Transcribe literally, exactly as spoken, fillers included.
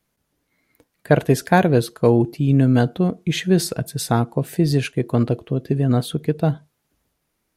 Kartais karvės kautynių metu išvis atsisako fiziškai kontaktuoti viena su kita.